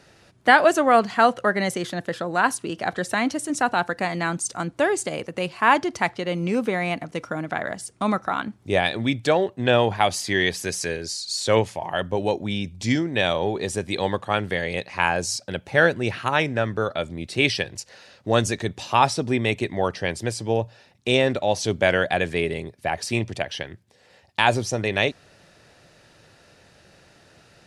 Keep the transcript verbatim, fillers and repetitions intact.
That was a World Health Organization official last week after scientists in South Africa announced on Thursday that they had detected a new variant of the coronavirus, Omicron. Yeah, and we don't know how serious this is so far, but what we do know is that the Omicron variant has an apparently high number of mutations, ones that could possibly make it more transmissible and also better at evading vaccine protection. As of Sunday night,